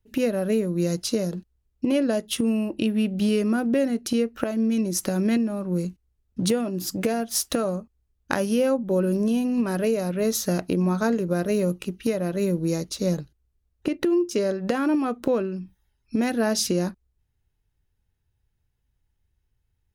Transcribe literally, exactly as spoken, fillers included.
pyera aryo wiye acel ni lacung i wi bye ma bene tye Prime Minister me Norway Jonas Gahr Store aye obolo nying Maria Ressa i mwaka alip aryo ki pyera aryo wiye acel. Ki tung cel dano mapol me Russia